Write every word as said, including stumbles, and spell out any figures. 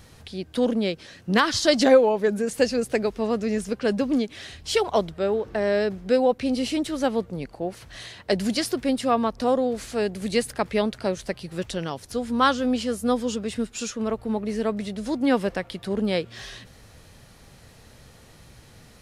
Taki turniej Nasze Dzieło, więc jesteśmy z tego powodu niezwykle dumni, się odbył. Było pięćdziesięciu zawodników, dwudziestu pięciu amatorów, dwudziestka piątka już takich wyczynowców. Marzy mi się znowu, żebyśmy w przyszłym roku mogli zrobić dwudniowy taki turniej.